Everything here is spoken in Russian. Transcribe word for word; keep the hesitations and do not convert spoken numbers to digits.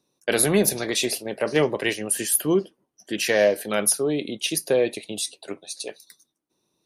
Разумеется, многочисленные проблемы по-прежнему существуют, включая финансовые и чисто технические трудности.